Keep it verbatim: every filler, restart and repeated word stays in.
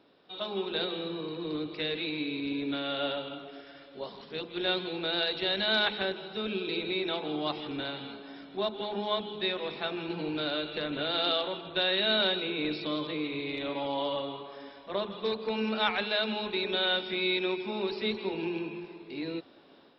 قولا كريما واخفض لهما جناح الذل من الرحمة وقل رب ارحمهما كما ربياني صغيرا ربكم أعلم بما في نفوسكم إن